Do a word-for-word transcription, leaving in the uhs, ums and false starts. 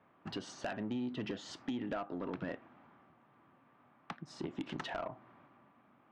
to seventy to just speed it up a little bit. Let's see if you can tell.